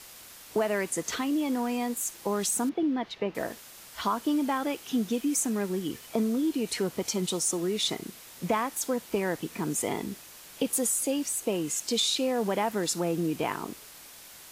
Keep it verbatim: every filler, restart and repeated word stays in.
Whether it's a tiny annoyance or something much bigger, talking about it can give you some relief and lead you to a potential solution. That's where therapy comes in. It's a safe space to share whatever's weighing you down.